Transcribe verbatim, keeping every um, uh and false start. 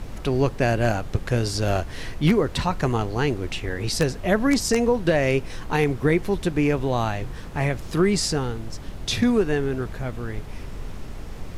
to look that up because uh, you are talking my language here. He says, every single day I am grateful to be alive. I have three sons, two of them in recovery.